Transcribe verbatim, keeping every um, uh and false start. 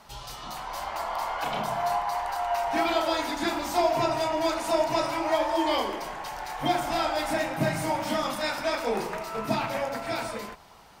Give it up, ladies and gentlemen, Soul Brother number one, Soul Brother numero uno. Questlove maintain the pace on drums, that's Knuckles, the pocket on percussion.